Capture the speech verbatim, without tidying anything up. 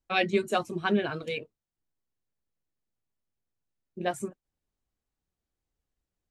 weil die uns ja auch zum Handeln anregen. Die lassen